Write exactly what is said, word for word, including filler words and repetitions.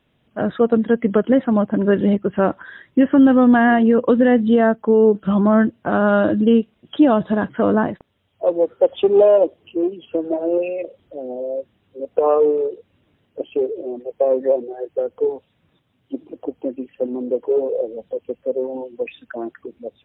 स्वतन्त्र तिब्बतलाई समर्थन गरिरहेको छ। यो सन्दर्भमा यो ओजराजियाको भ्रमणले के अर्थ राख्छ होला? अब पछिल्ला केही समय नेपाल नेपाल र अमेरिकाको कूटनीतिक सम्बन्धको अब पचहत्तरौँ वर्षगाँठको उपलक्ष्य